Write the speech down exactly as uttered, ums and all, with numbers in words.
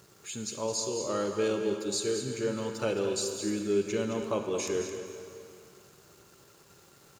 Subscriptions also are available to certain journal titles through the journal publisher.